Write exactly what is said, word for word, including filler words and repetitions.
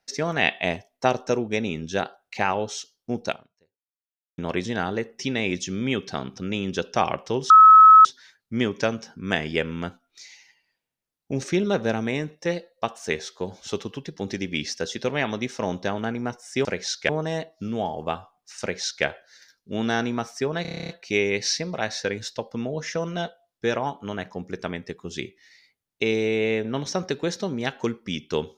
questione è Tartarughe Ninja Chaos Mutante, in originale Teenage Mutant Ninja Turtles Mutant Mayhem. Un film veramente pazzesco sotto tutti i punti di vista. Ci troviamo di fronte a un'animazione fresca, nuova, fresca, un'animazione che sembra essere in stop motion, però non è completamente così. E nonostante questo mi ha colpito,